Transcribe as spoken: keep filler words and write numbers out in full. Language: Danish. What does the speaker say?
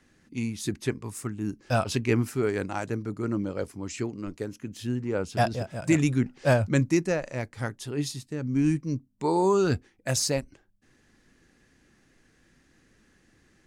i september forlid, ja. Og så gennemfører jeg, nej, den begynder med reformationen og ganske tidligere, så ja, ja, ja, ja. Det er ligegyldigt. Ja. Men det, der er karakteristisk, det er, at myten både er sand,